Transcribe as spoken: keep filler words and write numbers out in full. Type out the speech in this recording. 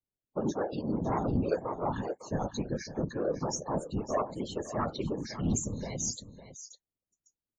Unter ihnen waren mehrere halbfertige Stücke, was auf die örtliche Fertigung schließen lässt.